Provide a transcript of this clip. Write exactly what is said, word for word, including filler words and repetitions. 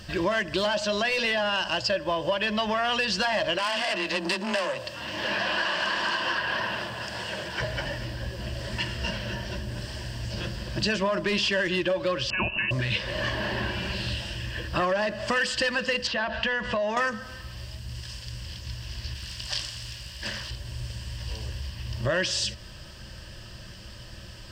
The word glossolalia, I said, well, what in the world is that? And I had it and didn't know it. I just want to be sure you don't go to me. All right, First Timothy chapter four. Verse